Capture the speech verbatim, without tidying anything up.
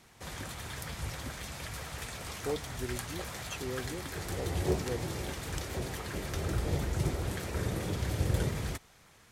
От других человек отказаться.